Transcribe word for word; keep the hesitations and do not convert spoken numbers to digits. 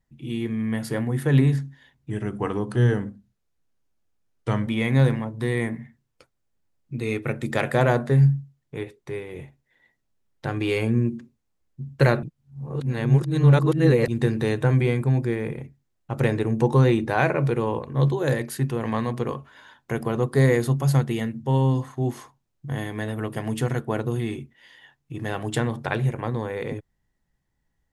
y me hacía muy feliz. Y recuerdo que también, además de, de practicar karate, este, también tra- intenté también como que aprender un poco de guitarra, pero no tuve éxito, hermano. Pero recuerdo que esos pasatiempos, uf, me, me desbloquean muchos recuerdos y, y me da mucha nostalgia, hermano. Eh,